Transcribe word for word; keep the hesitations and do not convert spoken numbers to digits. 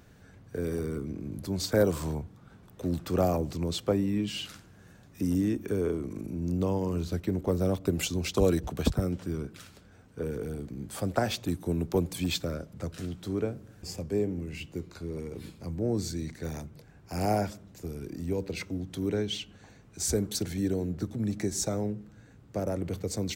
uh, de um servo cultural do nosso país e uh, nós aqui no Kwanza temos um histórico bastante uh, fantástico no ponto de vista da cultura. Sabemos de que a música, a arte e outras culturas sempre serviram de comunicação para a libertação dos